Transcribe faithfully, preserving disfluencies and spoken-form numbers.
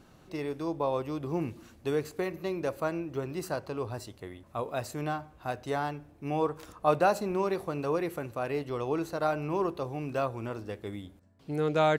تیرېدو باوجود هم د ویکس پینټینګ د فن ژوندي ساتلو هڅې کوي او اسونه، هاتیان، مور او داسې نورې خوندورې فنپارې جوړولو سره نورو ته هم دا هنر زده کوي. نو دا